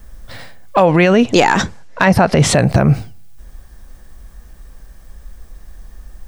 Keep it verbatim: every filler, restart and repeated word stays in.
Oh, really? Yeah. I thought they sent them.